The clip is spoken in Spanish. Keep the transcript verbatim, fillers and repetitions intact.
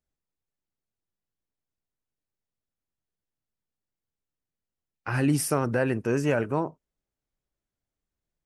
Ah, listo, dale. Entonces, si algo,